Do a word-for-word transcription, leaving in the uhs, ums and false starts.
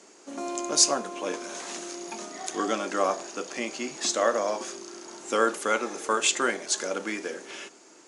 Let's learn to play that. We're going to drop the pinky, start off, third fret of the first string. It's got to be there.